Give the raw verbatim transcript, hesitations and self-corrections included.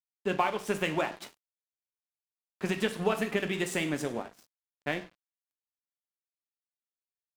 the Bible says they wept. Because it just wasn't going to be the same as it was. Okay?